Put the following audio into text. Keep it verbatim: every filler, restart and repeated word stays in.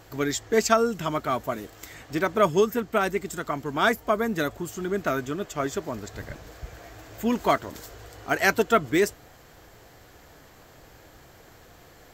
একেবারে স্পেশাল ধামাকা অফারে, যেটা আপনারা হোলসেল প্রাইসে কিছুটা কম্প্রোমাইজ পাবেন। যারা খুচরো নেবেন তাদের জন্য ছয়শো পঞ্চাশ টাকা, ফুল কটন। আর এতটা বেস্ট